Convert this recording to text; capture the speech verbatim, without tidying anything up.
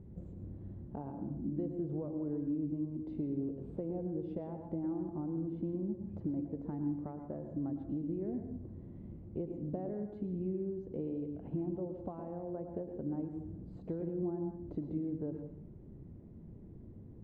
Um, this is what we're using to sand the shaft down on the machine to make the timing process much easier. It's better to use a handled file like this, a nice sturdy one, to do the